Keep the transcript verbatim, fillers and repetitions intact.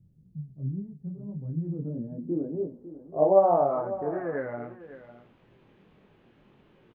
क्षेत्रमा भनिएको छ यहाँ के भने अब के अरे